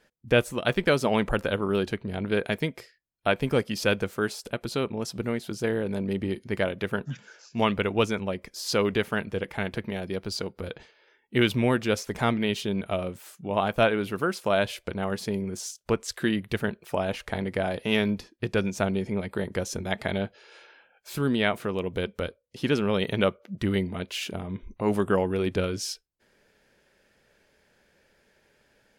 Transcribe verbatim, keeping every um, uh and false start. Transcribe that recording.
that's I think that was the only part that ever really took me out of it. I think I think like you said, the first episode Melissa Benoist was there, and then maybe they got a different one, but it wasn't like so different that it kind of took me out of the episode. But it was more just the combination of, well, I thought it was Reverse Flash, but now we're seeing this Blitzkrieg different Flash kind of guy, and it doesn't sound anything like Grant Gustin. That kind of threw me out for a little bit, but he doesn't really end up doing much. Um, Overgirl really does.